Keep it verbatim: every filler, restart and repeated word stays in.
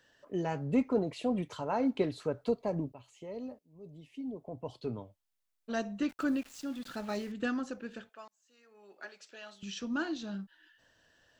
La déconnexion du travail, qu'elle soit totale ou partielle, modifie nos comportements. La déconnexion du travail, évidemment, ça peut faire penser au, à l'expérience du chômage.